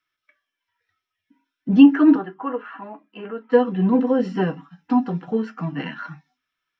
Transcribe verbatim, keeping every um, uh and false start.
Nicandre de Colophon est l'auteur de nombreuses œuvres, tant en prose qu'en vers.